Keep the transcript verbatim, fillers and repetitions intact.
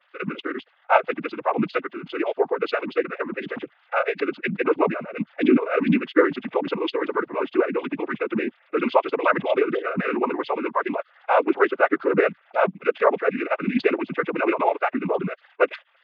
administrators uh, think that this is a problem. It's separate to City Hall forecourt that's sadly mistaken that haven't paid attention. Uh, and it's, it, it goes well beyond that. And, and you know that. I mean, you've experienced it. You've told me some of those stories. I've heard it from others too. Anecdotally, people reached out to me. There was an office at the Library the other day. A man and a woman were selling in the parking lot uh, with race attacker, could have been uh, a terrible tragedy that happened in the East End. It was in Churchill, but now we don't know all the factors involved in that. But